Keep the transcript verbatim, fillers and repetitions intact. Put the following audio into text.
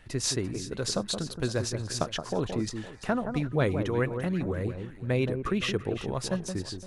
It is seized that a substance possessing such qualities cannot be weighed or in any way made appreciable to our senses.